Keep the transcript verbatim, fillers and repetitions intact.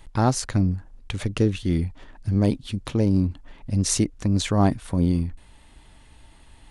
Ask Him to forgive you and make you clean and set things right for you.